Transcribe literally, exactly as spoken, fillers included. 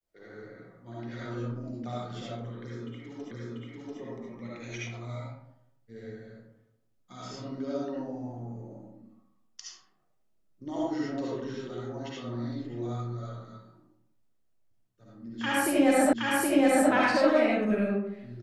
uma guerra montada já para ver do que for, do que for para questionar. É, ah, se não me engano, Novos Montadores de Dragões também, do lado da, da mídia. Assim, essa, assim, essa parte eu lembro.